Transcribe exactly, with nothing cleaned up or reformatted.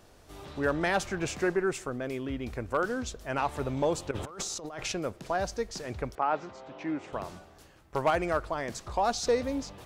We are master distributors for many leading converters and offer the most diverse selection of plastics and composites to choose from, providing our clients cost savings